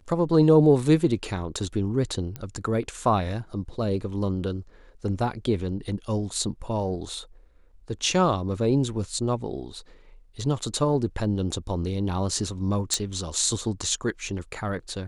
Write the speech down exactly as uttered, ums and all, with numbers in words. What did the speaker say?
Probably no more vivid account has been written of the Great Fire and Plague of London than that given in Old Saint Paul's. The charm of Ainsworth's novels is not at all dependent upon the analysis of motives or subtle description of character.